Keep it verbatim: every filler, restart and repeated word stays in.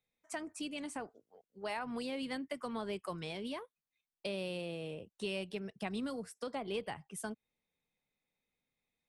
Shang-Chi tiene esa wea muy evidente como de comedia, eh, que, que, que a mí me gustó caleta, que son